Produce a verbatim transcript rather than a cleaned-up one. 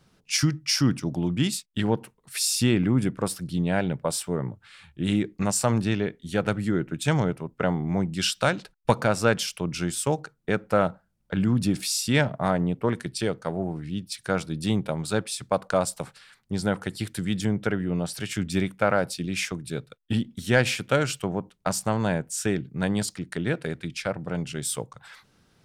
чуть-чуть углубись, и вот все люди просто гениальны по-своему. И на самом деле я добью эту тему, это вот прям мой гештальт, показать, что джей сок — это люди все, а не только те, кого вы видите каждый день там в записи подкастов, не знаю, в каких-то видеоинтервью, на встречах в директорате или еще где-то. И я считаю, что вот основная цель на несколько лет — это эйч ар-бренд джей сок.